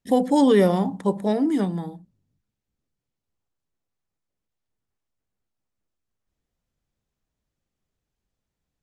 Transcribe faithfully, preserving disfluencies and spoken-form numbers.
Pop oluyor. Pop olmuyor mu?